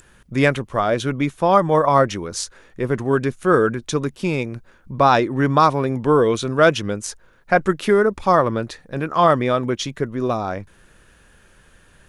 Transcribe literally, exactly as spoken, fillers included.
The enterprise would be far more arduous if it were deferred till the king, by remodeling boroughs and regiments, had procured a parliament and an army on which he could rely.